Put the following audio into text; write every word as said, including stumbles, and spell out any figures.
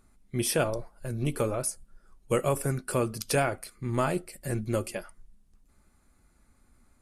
Michel and Nicolas were often called Jack, Mike and Nokia.